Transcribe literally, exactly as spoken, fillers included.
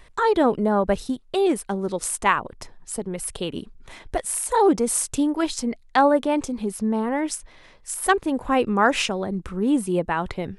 "I don't know, but he is a little stout," said Miss Katy, "but so distinguished and elegant in his manners, something quite martial and breezy about him."